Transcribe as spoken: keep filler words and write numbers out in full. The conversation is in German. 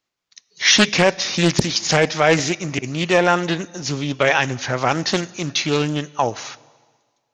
Schickert hielt sich zeitweise in den Niederlanden sowie bei einem Verwandten in Thüringen auf.